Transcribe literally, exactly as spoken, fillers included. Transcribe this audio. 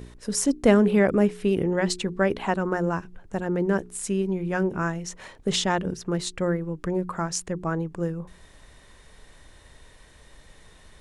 So sit down here at my feet and rest your bright head on my lap, that I may not see in your young eyes the shadows my story will bring across their bonny blue.